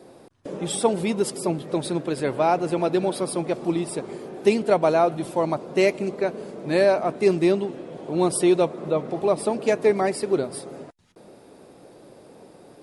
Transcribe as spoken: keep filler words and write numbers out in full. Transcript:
Isso são vidas que são, estão sendo preservadas, é uma demonstração que a polícia tem trabalhado de forma técnica, né, atendendo um anseio da, da população, que é ter mais segurança.